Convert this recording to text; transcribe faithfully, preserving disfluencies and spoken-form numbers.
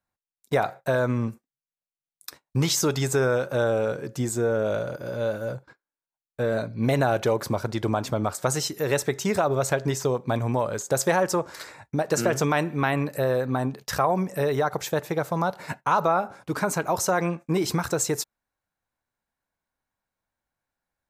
ja, ähm, nicht so diese, äh, diese äh, äh, Männer-Jokes machen, die du manchmal machst. Was ich respektiere, aber was halt nicht so mein Humor ist. Das wäre halt so, das wäre mhm. halt so mein, mein, äh, mein Traum, äh, Jakob Schwertfeger-Format. Aber du kannst halt auch sagen, nee, ich mach das jetzt